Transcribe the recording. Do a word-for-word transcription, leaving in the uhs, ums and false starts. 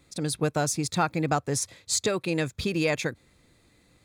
is with us. He's talking about this stoking of pediatric